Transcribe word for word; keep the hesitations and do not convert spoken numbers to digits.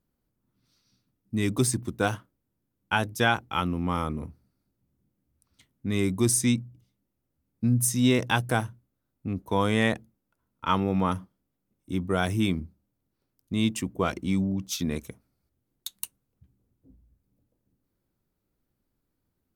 na-egosipụta aja anụmanụ, na-egosi ntinye aka nke onye amụma Ibrahim n'ịchịkwa iwu Chineke.